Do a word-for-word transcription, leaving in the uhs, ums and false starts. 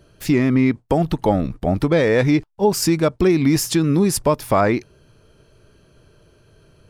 f m ponto com ponto b r ou siga a playlist no Spotify